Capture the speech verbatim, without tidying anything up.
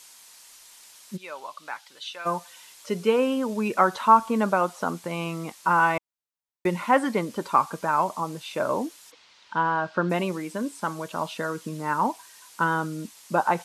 Yo, welcome back to the show. Today we are talking about something I've been hesitant to talk about on the show uh, for many reasons, some which I'll share with you now. Um, but I